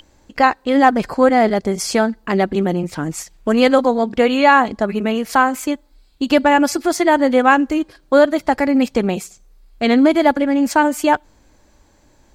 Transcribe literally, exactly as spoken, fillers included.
en la mejora de la atención a la primera infancia, poniendo como prioridad esta primera infancia y que para nosotros era relevante poder destacar en este mes. En el mes de la primera infancia